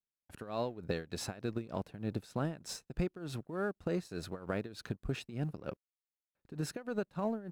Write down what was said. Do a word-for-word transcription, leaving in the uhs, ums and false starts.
After all, with their decidedly alternative slants, the papers were places where writers could push the envelope. To discover the tolerant